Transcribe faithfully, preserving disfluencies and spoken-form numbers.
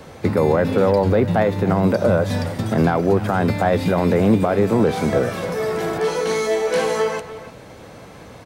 To go after all, they passed it on to us, and now we're trying to pass it on to anybody that'll listen to it.